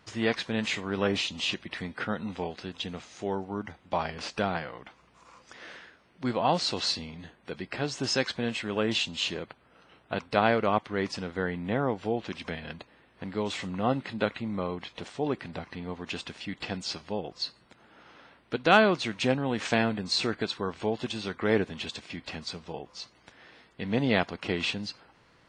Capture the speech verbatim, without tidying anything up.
the exponential relationship between current and voltage in a forward bias diode. We've also seen that because this exponential relationship, a diode operates in a very narrow voltage band and goes from non-conducting mode to fully conducting over just a few tenths of volts. But diodes are generally found in circuits where voltages are greater than just a few tenths of volts. In many applications,